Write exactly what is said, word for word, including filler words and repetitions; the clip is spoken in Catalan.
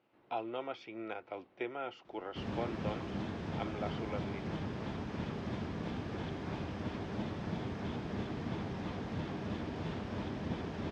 El nom assignat al tema es correspon, doncs, amb la solemnitat.